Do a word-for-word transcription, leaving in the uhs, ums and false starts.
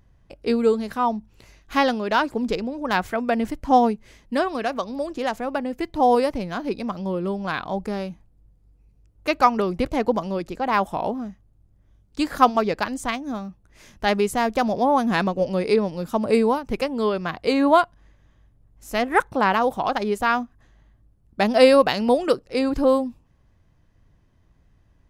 yêu đương hay không, hay là người đó cũng chỉ muốn là friend benefit thôi. Nếu người đó vẫn muốn chỉ là friend benefit thôi á, thì nói thiệt với mọi người luôn là ok, cái con đường tiếp theo của mọi người chỉ có đau khổ thôi, chứ không bao giờ có ánh sáng hơn. Tại vì sao? Trong một mối quan hệ mà một người yêu một người không yêu á, thì cái người mà yêu á sẽ rất là đau khổ. Tại vì sao? Bạn yêu, bạn muốn được yêu thương,